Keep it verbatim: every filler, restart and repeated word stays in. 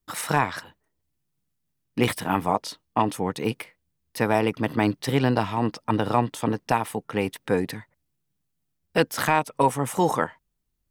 vragen. Ligt er aan wat, antwoord ik, terwijl ik met mijn trillende hand aan de rand van het tafelkleed peuter. Het gaat over vroeger.